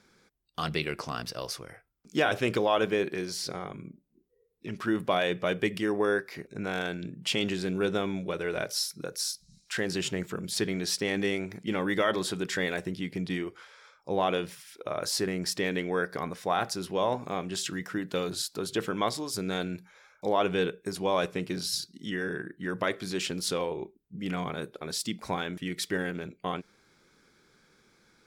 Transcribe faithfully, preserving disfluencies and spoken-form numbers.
on bigger climbs elsewhere? Yeah, I think a lot of it is um, improved by by big gear work, and then changes in rhythm, whether that's that's transitioning from sitting to standing. You know, regardless of the terrain, I think you can do a lot of uh, sitting, standing work on the flats as well, um, just to recruit those those different muscles. And then a lot of it as well, I think, is your your bike position. So, you know, on a on a steep climb, if you experiment on